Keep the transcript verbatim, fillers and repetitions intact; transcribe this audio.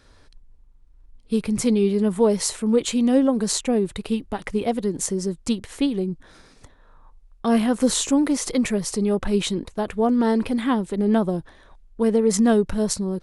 He continued in a voice from which he no longer strove to keep back the evidences of deep feeling. "I have the strongest interest in your patient that one man can have in another, where there is no personal